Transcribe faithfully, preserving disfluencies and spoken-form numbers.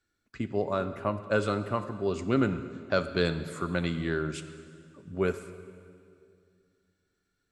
people uncom- as uncomfortable as women have been for many years with